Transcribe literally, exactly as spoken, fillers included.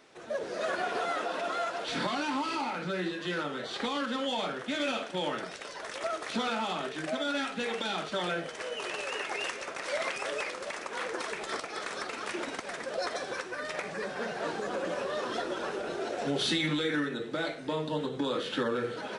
Charlie Hodge, ladies and gentlemen. Scars and Water. Give it up for him. Charlie Hodge. And come on out and take a bow, Charlie. We'll see you later in the back bunk on the bus, Charlie.